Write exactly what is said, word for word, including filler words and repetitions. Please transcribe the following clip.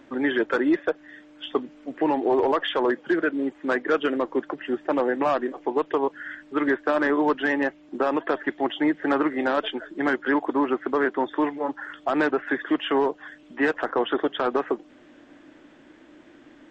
niže tarife, što bi puno olakšalo i privrednicima i građanima koji otkupljuju stanove mladima, pogotovo s druge strane uvođenje da notarski pomoćnici na drugi način imaju priliku duže se bave tom službom, a ne da su isključivo djeca kao što je slučaj do sad.